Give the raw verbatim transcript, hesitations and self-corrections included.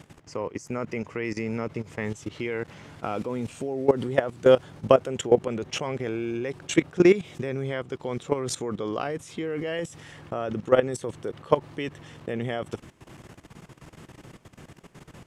So it's nothing crazy, nothing fancy here. Uh, going forward, we have the button to open the trunk electrically. Then we have the controls for the lights here, guys. Uh, the brightness of the cockpit. Then we have the